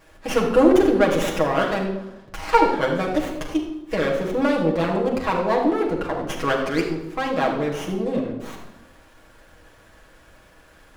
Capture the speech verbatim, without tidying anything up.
I shall go to the registrar and tell her that this Kate Ferris is lying down in the catalog library college directory and find out where she lives.